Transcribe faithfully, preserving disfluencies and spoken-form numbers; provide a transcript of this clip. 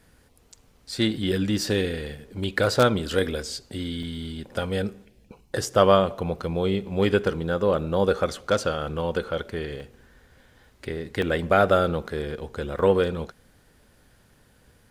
Sí, y él dice, mi casa, mis reglas. Y también estaba como que muy, muy determinado a no dejar su casa, a no dejar que, que, que la invadan o que, o que la roben. O